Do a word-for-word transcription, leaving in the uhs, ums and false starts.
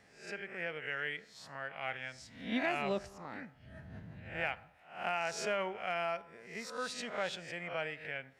typically have a very smart audience. You guys um, look smart. Yeah. Uh, so uh, these first two questions anybody can